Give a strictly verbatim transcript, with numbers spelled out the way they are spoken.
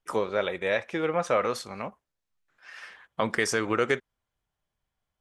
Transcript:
O sea, la idea es que duerma sabroso, ¿no? Aunque seguro que